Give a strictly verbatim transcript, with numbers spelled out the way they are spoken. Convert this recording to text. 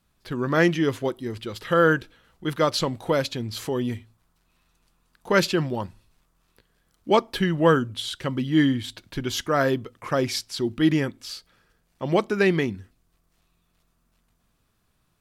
To remind you of what you've just heard, we've got some questions for you. Question one. What two words can be used to describe Christ's obedience, and what do they mean?